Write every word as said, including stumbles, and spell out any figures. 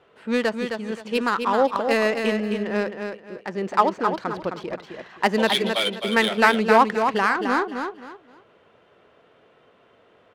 Gefühl, dass sich dieses Thema auch, äh, in äh, also ins Ausland transportiert. Also Auf nat jeden nat Fall, ich meine, ja, klar, New York ist klar, ne?